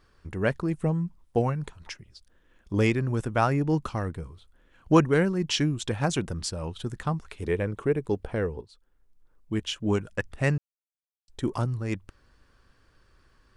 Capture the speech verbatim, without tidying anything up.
directly from foreign countries, laden with valuable cargoes, would rarely choose to hazard themselves to the complicated and critical perils which would attend to unlaid